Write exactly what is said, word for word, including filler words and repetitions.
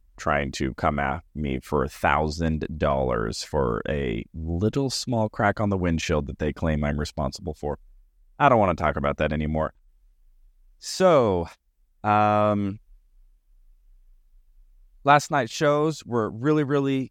trying to come at me for a thousand dollars for a little small crack on the windshield that they claim I'm responsible for. I don't want to talk about that anymore. So, um, last night's shows were really, really